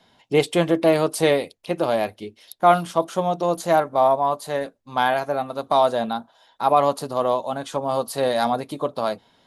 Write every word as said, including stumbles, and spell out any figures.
রেস্টুরেন্টেরটাই হচ্ছে খেতে হয় আরকি। কারণ সবসময় তো হচ্ছে আর বাবা-মা হচ্ছে মায়ের হাতের রান্না তো পাওয়া যায় না। আবার হচ্ছে ধরো অনেক সময় হচ্ছে আমাদের কি করতে হয়?